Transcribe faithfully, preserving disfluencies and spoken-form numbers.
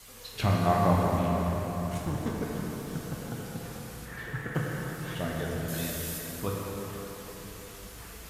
Trying to knock off the Trying to get the man. Look.